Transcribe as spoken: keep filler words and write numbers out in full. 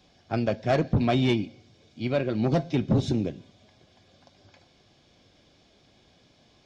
அந்த கருப்பு மையை இவர்கள் முகத்தில் பூசுங்கள்.